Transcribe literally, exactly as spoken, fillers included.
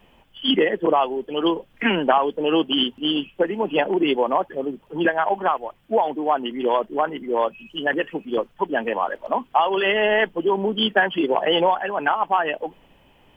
ရှိတယ်ဆိုတာကိုကျွန်တော်တို့ဒါကိုကျွန်တော်တို့ဒီဒီဖွဲ့စည်းမှုပြန်ဥပဒေပေါ့နော်ကျွန်တော်တို့ညီလာခံဥက္ကဋ္ဌပေါ့ဥအောင်တို့ကနေပြီးတော့သူကနေပြီးတော့ဒီပညာချက်ထုတ်ပြီးတော့ထုတ်ပြန်ခဲ့ပါတယ်ပေါ့နော်အားကိုလည်းဗိုလ်ချုပ်မှုကြီးတန်းချေပေါ့အရင်တော့အဲ့တော့နားအဖရဲ့